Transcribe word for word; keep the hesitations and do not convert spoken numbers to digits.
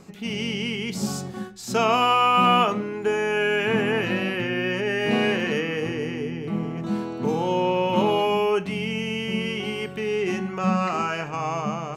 peace someday. Oh, deep in my heart.